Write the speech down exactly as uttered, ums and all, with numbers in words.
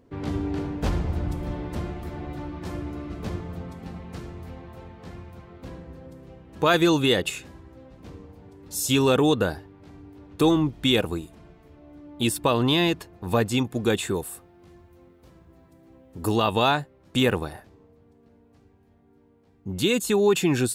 Павел Вяч. Сила рода. Том первый. Исполняет Вадим Пугачев. Глава первая. Дети очень жестоки.